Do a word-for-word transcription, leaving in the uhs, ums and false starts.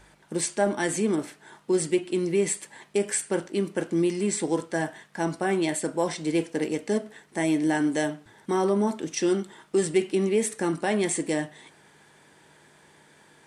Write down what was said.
Рустам Азимов, O'zbek Invest eksport-import milliy sug'urta kompaniyasi bosh direktori etib tayinlandi. Ma'lumot uchun O'zbek Invest kompaniyasiga